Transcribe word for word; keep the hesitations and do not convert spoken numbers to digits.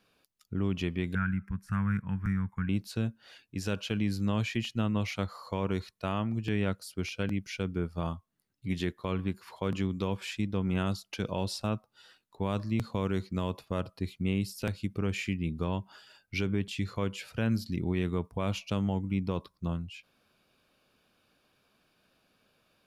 Ludzie biegali po całej owej okolicy i zaczęli znosić na noszach chorych tam, gdzie jak słyszeli przebywa. I gdziekolwiek wchodził do wsi, do miast czy osad, kładli chorych na otwartych miejscach i prosili go, żeby ci choć frędzli u jego płaszcza mogli dotknąć.